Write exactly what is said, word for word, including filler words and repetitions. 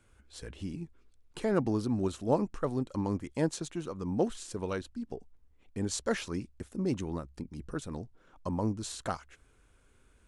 said he, "cannibalism was long prevalent among the ancestors of the most civilized people, and especially, if the Major will not think me personal, among the Scotch."